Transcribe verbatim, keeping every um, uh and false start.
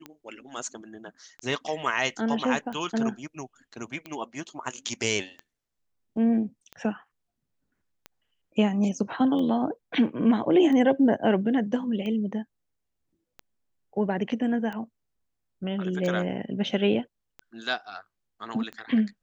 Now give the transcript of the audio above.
منهم ولا هم اذكى مننا؟ زي قوم عاد، انا قوم عاد شايفه دول كانوا انا بيبنوا كانوا بيبنوا بيوتهم على الجبال. امم صح. يعني سبحان الله. معقولة يعني ربنا ربنا اداهم العلم ده وبعد كده نزعوا من على ال- فكره البشرية. لا، انا اقول لك على حاجه.